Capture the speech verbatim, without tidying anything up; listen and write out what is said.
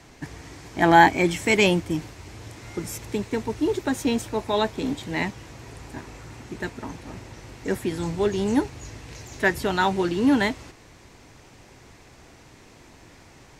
ela é diferente. Por isso que tem que ter um pouquinho de paciência com a cola quente, né? Tá, aqui tá pronto, ó. Eu fiz um rolinho, tradicional rolinho, né?